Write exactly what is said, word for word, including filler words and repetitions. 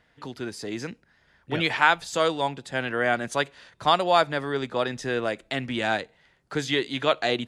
to the season. When yep. you have so long to turn it around, it's like kind of why I've never really got into like N B A because you you got eighty